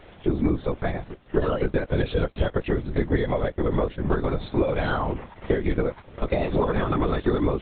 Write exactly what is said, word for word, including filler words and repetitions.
Shoes move so fast. Really? The definition of temperature is the degree of molecular motion. We're going to slow down. Here, you do it. Okay, slow down. I'm going to let your emotion.